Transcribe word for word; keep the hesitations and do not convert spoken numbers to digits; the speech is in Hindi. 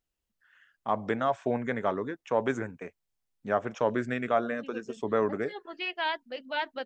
आप बिना फोन के निकालोगे चौबीस घंटे, या फिर चौबीस नहीं निकालने हैं जी तो जैसे बिल्कुल। सुबह उठ गए। अच्छा मुझे एक बात एक बात